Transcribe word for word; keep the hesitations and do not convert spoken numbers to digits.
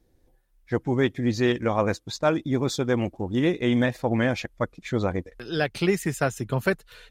Je pouvais utiliser leur adresse postale, ils recevaient mon courrier et ils m'informaient à chaque fois que quelque chose arrivait. La clé, c'est ça, c'est qu'en fait,